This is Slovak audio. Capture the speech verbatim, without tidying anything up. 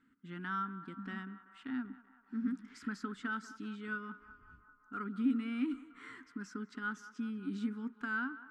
ženám, dětem, všem. Mm-hmm. Jsme součástí, že jo, rodiny, jsme součástí života.